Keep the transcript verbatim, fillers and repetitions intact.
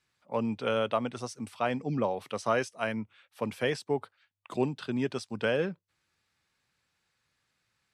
Und äh, damit ist das im freien Umlauf. Das heißt, ein von Facebook grundtrainiertes Modell